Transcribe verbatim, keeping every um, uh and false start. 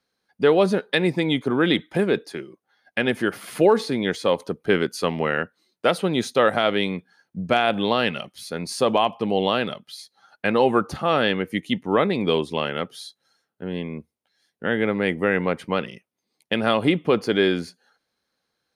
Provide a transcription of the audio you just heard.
there wasn't anything you could really pivot to. And if you're forcing yourself to pivot somewhere, that's when you start having bad lineups and suboptimal lineups. And over time, if you keep running those lineups, I mean, you're not going to make very much money. And how he puts it is,